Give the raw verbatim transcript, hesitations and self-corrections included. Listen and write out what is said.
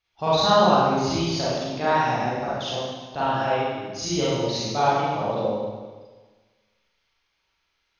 學生話佢知實驗街係喺民宿，但係唔知有冇小巴經嗰度